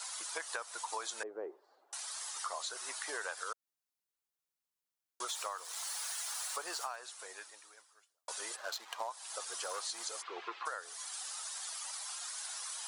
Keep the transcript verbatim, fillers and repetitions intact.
He picked up the cloisonné vase. Across it, he peered at her. It was startling, but his eyes faded into impersonality as he talked of the jealousies of Gopher Prairie.